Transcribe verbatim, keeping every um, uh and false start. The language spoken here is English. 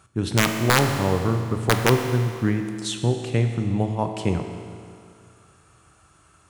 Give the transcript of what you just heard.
It was not long, however, before both of them agreed that the smoke came from the Mohawk camp.